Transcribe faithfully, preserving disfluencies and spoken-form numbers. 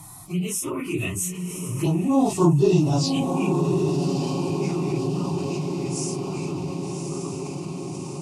In historic events, the rule forbidding us to